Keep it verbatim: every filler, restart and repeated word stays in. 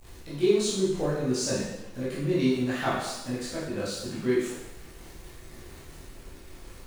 and gave us a report in the Senate and a committee in the House and expected us to be grateful.